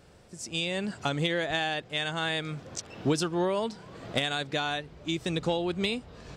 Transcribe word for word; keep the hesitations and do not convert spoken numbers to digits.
It's Ian. I'm here at Anaheim Wizard World, and I've got Ethan Nicolle with me.